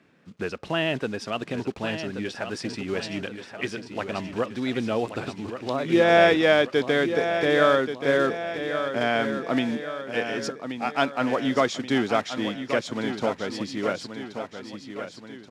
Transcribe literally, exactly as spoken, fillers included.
there's a plant and there's some other chemical plants, and then you just have the C C U S unit. Is it like an umbrella? Do we even know what those look like? Yeah, yeah, they're, they're, they are, they're, um, I mean, it's, I mean, and, and what you guys should do is actually get someone to talk about C C U S.